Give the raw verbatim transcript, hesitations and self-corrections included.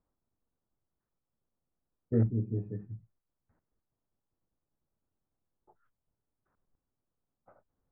Sì, sì, sì, sì, sì.